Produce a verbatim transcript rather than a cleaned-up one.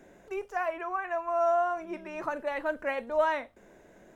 ดีใจด้วยนะมึงยินดีคอนเกรทคอนเกรทด้วย